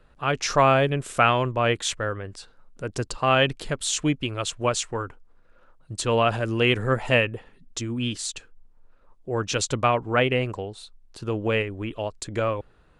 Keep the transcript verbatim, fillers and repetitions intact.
I tried and found by experiment that the tide kept sweeping us westward until I had laid her head due east, or just about right angles to the way we ought to go.